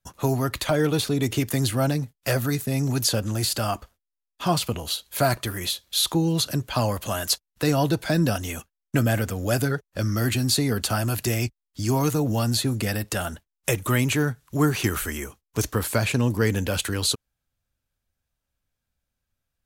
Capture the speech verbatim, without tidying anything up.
who work tirelessly to keep things running, everything would suddenly stop. Hospitals, factories, schools, and power plants, they all depend on you. No matter the weather, emergency, or time of day, you're the ones who get it done. At Grainger, we're here for you with professional-grade industrial support.